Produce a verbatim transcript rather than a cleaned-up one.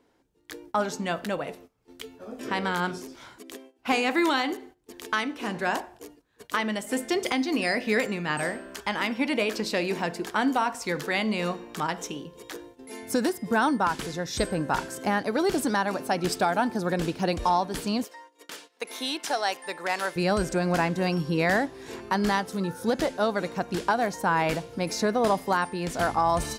I'll just, no, no wave. Okay. Hi, Mom. Hey, everyone. I'm Kendra. I'm an assistant engineer here at NuMatter, and I'm here today to show you how to unbox your brand new Mod T. So this brown box is your shipping box, and it really doesn't matter what side you start on because we're gonna be cutting all the seams. The key to like the grand reveal is doing what I'm doing here, and that's when you flip it over to cut the other side, make sure the little flappies are all